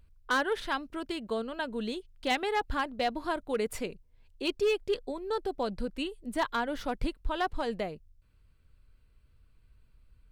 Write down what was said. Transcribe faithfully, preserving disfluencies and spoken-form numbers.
আরও সাম্প্রতিক গণনাগুলি ক্যামেরা ফাঁদ ব্যবহার করেছে, এটি একটি উন্নত পদ্ধতি যা আরও সঠিক ফলাফল দেয়।